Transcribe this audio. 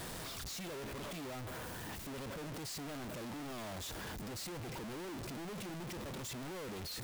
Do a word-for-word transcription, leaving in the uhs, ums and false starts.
siga deportiva y de repente se dan ante algunos deseos de Conmebol, que no tienen muchos patrocinadores.